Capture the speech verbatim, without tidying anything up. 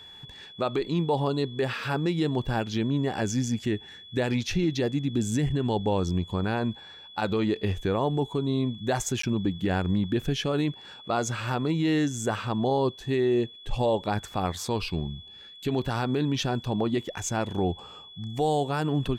و به این بهانه به همه مترجمین عزیزی که دریچه جدیدی به ذهن ما باز میکنن ادای احترام بکنیم، دستشون رو به گرمی بفشاریم و از همه زحمات طاقت فرساشون که متحمل میشن تا ما یک اثر رو واقعا اونطور